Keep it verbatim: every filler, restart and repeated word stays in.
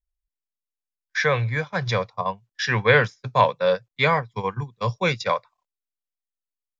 圣约翰教堂是韦尔茨堡的第二座路德会教堂。